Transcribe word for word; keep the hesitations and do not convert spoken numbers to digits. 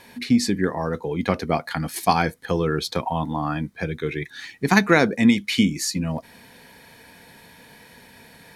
piece of your article, you talked about kind of five pillars to online pedagogy. If I grab any piece, you know,